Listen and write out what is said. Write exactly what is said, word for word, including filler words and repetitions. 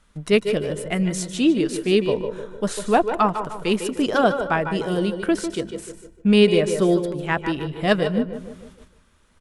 ridiculous and mischievous fable was swept off the face of the earth by the early Christians. May their souls be happy in heaven.